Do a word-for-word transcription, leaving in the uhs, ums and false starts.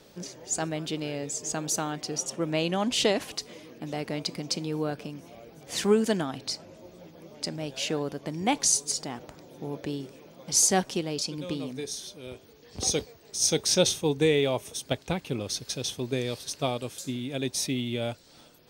Some engineers, some scientists remain on shift, and they're going to continue working through the night to make sure that the next step will be a circulating beam. Of this uh, su successful day of, spectacular successful day of the start of the L H C uh,